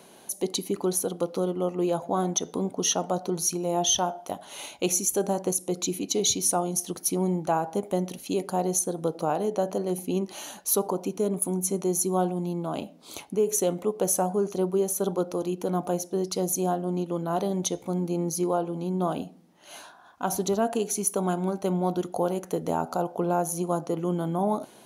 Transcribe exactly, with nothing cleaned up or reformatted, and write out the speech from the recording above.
specificul sărbătorilor lui Iahua începând cu șabatul zilei a șaptea. Există date specifice și sau instrucțiuni date pentru fiecare sărbătoare, datele fiind socotite în funcție de ziua lunii noi. De exemplu, Pesahul trebuie sărbătorit în a paisprezecea zi a lunii lunare începând din ziua lunii noi. A sugera că există mai multe moduri corecte de a calcula ziua de lună nouă